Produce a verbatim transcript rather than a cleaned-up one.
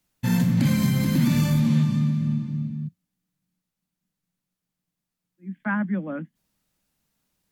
Fabulous.